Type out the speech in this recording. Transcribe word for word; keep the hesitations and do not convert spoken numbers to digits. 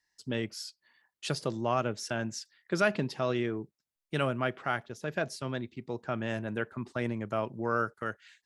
makes just a lot of sense, because I can tell you, you know, in my practice, I've had so many people come in and they're complaining about work, or